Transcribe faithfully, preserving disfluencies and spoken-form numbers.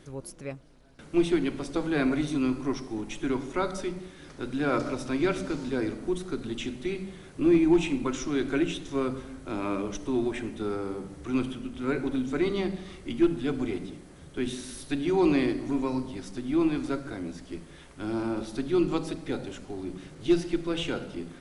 Мы сегодня поставляем резиновую крошку четырех фракций для Красноярска, для Иркутска, для Читы. Ну и очень большое количество, что, в общем-то, приносит удовлетворение, идет для Бурятии. То есть стадионы в Иволге, стадионы в Закаменске, стадион двадцать пятой школы, детские площадки.